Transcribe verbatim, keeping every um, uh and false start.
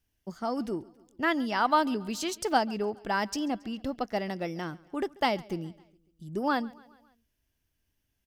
ಹೌದು, ನಾನ್ ಯಾವಾಗ್ಲೂ ವಿಶಿಷ್ಟವಾಗಿರೋ ಪ್ರಾಚೀನ ಪೀಠೋಪಕರಣಗಳ್ನ ಹುಡುಕ್ತಾ ಇರ್ತೀನಿ. ಇದು ಅನ್